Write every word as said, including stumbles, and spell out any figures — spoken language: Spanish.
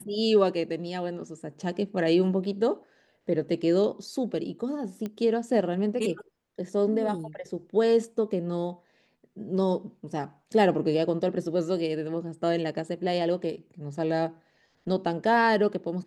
antigua, que tenía, bueno, sus achaques por ahí un poquito, pero te quedó súper. Y cosas así quiero hacer, realmente que, que son de bajo Sí. presupuesto, que no, no, o sea, claro, porque ya con todo el presupuesto que tenemos gastado en la casa de playa, algo que, que nos salga no tan caro, que podemos